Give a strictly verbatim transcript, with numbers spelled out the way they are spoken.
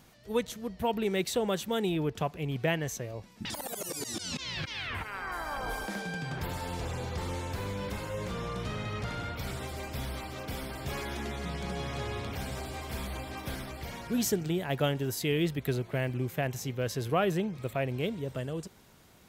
which would probably make so much money it would top any banner sale. Recently, I got into the series because of Granblue Fantasy Versus Rising, the fighting game. Yep, I know it's